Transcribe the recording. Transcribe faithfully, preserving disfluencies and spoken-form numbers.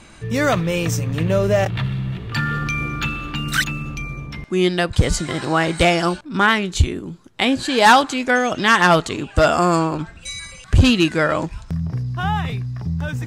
You're amazing, you know that? We end up catching it anyway. Damn. Mind you, ain't she Algie girl? Not Algie, but um Petey girl. Hi. How's it